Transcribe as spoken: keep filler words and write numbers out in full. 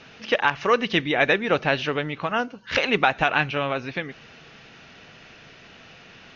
که افرادی که بیادبی را تجربه می کنند خیلی بدتر انجام وظیفه می کنند.